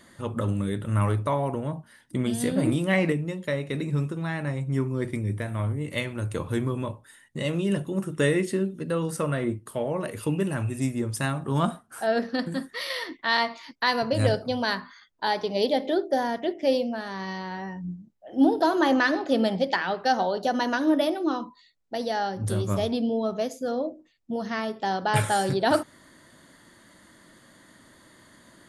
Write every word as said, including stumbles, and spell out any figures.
hợp đồng nào đấy, nào đấy to đúng không, thì mình sẽ phải Ừ. nghĩ ngay đến những cái cái định hướng tương lai này. Nhiều người thì người ta nói với em là kiểu hơi mơ mộng, nhưng em nghĩ là cũng thực tế đấy chứ, biết đâu sau này có lại không biết làm cái gì thì làm sao đúng không. Ừ. ai ai mà biết được, Dạ. nhưng mà à, chị nghĩ ra trước à, trước khi mà muốn có may mắn thì mình phải tạo cơ hội cho may mắn nó đến, đúng không? Bây giờ Dạ chị sẽ vâng. đi mua vé số, mua hai tờ ba tờ gì đó